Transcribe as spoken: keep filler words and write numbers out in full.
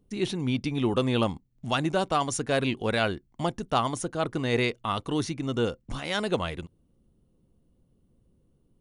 Association മീറ്റിംഗിലുടനീളം വനിതാ താമസക്കാരിൽ ഒരാൾ മറ്റ് താമസക്കാർക്ക് നേരെ ആക്രോശിക്കുന്നത് ഭയാനകമായിരുന്നു.